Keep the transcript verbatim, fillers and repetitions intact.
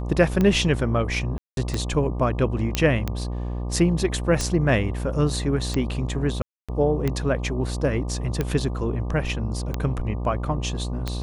The definition of emotion, as it is taught by W. James, seems expressly made for us who are seeking to resolve all intellectual states into physical impressions accompanied by consciousness.